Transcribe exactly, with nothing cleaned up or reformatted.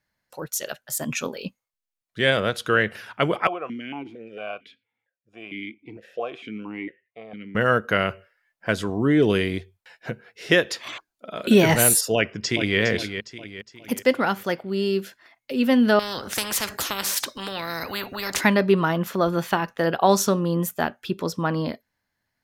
ports it essentially. Yeah, that's great. I, w- I would imagine that the inflation rate in America has really hit uh, yes. events like the T E A. It's been rough. Like we've, even though things have cost more, we, we are trying to be mindful of the fact that it also means that people's money